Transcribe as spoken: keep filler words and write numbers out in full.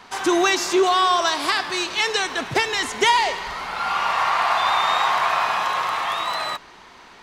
To wish you all a happy Independence Day.